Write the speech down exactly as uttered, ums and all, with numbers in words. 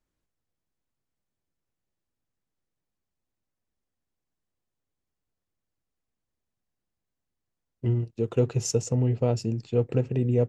Mm, Yo creo que esta está muy fácil. Yo preferiría